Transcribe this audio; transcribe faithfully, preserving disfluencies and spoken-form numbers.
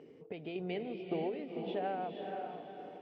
Eu peguei menos dois e já